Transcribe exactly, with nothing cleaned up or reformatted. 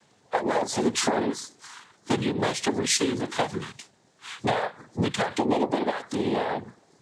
alongside the truth that you must have received the covenant. Now, we talked a little bit about the, uh,